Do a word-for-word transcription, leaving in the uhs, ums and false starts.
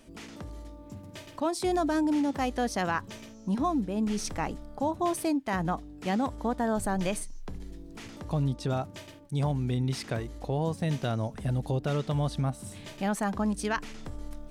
今週の番組の回答者は日本弁理士会広報センターの矢野幸太郎さんです。こんにちは。日本弁理士会広報センターの矢野幸太郎と申します。矢野さん、こんにちは。